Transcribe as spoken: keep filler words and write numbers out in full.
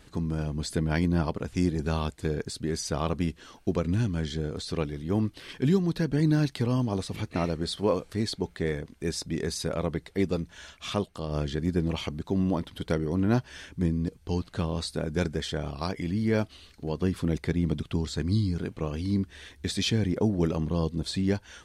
بكم مستمعينا عبر أثير إذاعة إس بي إس عربي وبرنامج أستراليا اليوم. اليوم متابعينا الكرام على صفحتنا على فيسبوك إس بي إس Arabic أيضا حلقة جديدة نرحب بكم وأنتم تتابعوننا من بودكاست دردشة عائلية، وضيفنا الكريم الدكتور سمير إبراهيم، استشاري أول أمراض نفسية